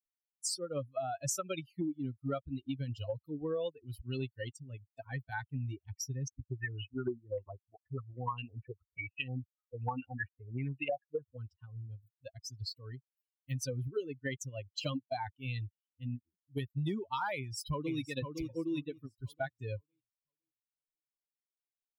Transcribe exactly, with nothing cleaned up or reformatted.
sort of, uh, as somebody who, you know, grew up in the evangelical world, it was really great to like dive back into the Exodus because there was really, you know, like kind of one interpretation or one understanding of the Exodus, one telling of the Exodus story. And so it was really great to like jump back in and with new eyes, totally get a totally, totally different perspective.